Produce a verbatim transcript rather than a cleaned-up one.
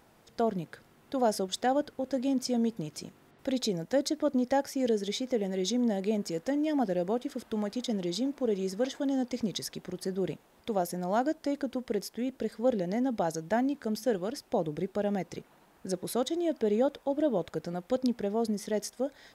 Вторник. Това съобщават от агенция Митници. Причината е, че пътни такси и разрешителен режим на агенцията няма да работи в автоматичен режим поради извършване на технически процедури. Това се налага, тъй като предстои прехвърляне на база данни към сървър с по-добри параметри. За посочения период обработката на пътни превозни средства